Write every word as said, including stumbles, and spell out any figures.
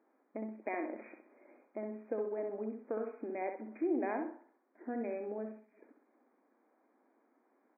in Spanish. And so when we first met Gina, her name was